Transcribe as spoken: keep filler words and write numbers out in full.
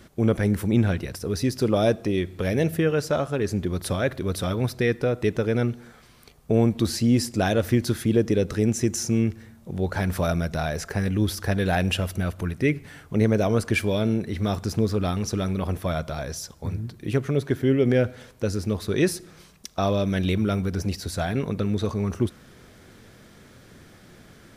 unabhängig vom Inhalt jetzt. Aber siehst du Leute, die brennen für ihre Sache, die sind überzeugt, Überzeugungstäter, Täterinnen, und du siehst leider viel zu viele, die da drin sitzen, wo kein Feuer mehr da ist, keine Lust, keine Leidenschaft mehr auf Politik. Und ich habe mir damals geschworen, ich mache das nur so lange, solange noch ein Feuer da ist. Und ich habe schon das Gefühl bei mir, dass es noch so ist, aber mein Leben lang wird es nicht so sein und dann muss auch irgendwann Schluss.